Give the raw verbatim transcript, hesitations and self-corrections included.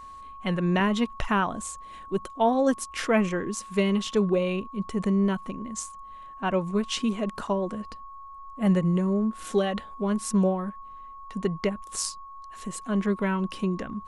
and the magic palace with all its treasures vanished away into the nothingness out of which he had called it, and the gnome fled once more to the depths of his underground kingdom.